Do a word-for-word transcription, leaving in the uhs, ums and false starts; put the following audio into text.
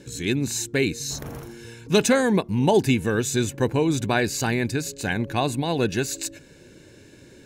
in space. The term multiverse is proposed by scientists and cosmologists